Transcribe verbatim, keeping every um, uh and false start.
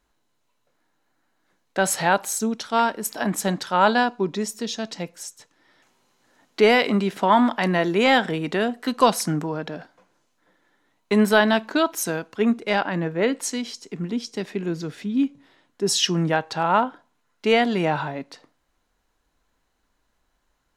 Das Herz-Sutra ist ein zentraler buddhistischer Text, der in die Form einer Lehrrede gegossen wurde. In seiner Kürze bringt er eine Weltsicht im Licht der Philosophie des Shunyata, der Leerheit.